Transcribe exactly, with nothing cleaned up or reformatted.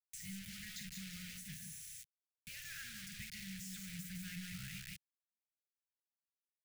in order to grow our business. The other animal depicted in the story is the magpie.